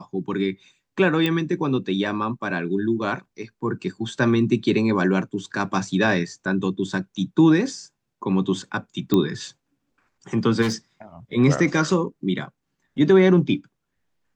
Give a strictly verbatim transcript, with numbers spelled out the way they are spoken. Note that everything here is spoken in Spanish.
porque, claro, obviamente cuando te llaman para algún lugar es porque justamente quieren evaluar tus capacidades, tanto tus actitudes como tus aptitudes. Entonces, Ah, en este claro. caso, mira, yo te voy a dar un tip.